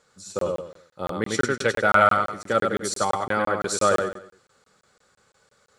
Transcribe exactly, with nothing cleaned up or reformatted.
So uh, make sure to check that out. He's got a good stock now. I just saw